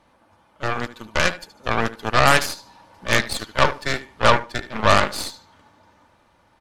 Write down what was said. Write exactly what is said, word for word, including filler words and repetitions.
Early to bed, early to rise, makes you healthy, wealthy and wise.